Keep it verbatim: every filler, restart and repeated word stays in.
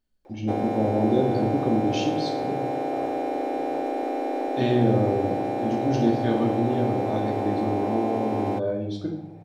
Je les coupe en rondelles, un peu comme des chips, quoi. Et, euh, et du coup, je les fais revenir avec des oignons, de l'ail, ce que